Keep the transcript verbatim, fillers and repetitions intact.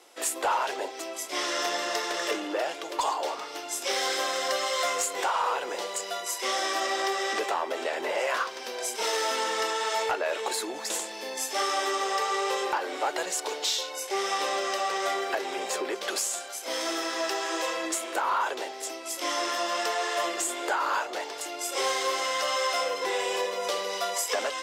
ستارمنت لا تقاوم. ستارمنت بطعم النعناع على اركسوس الباتر سكوتش الميثوليبتوس. ستارمنت ستارمنت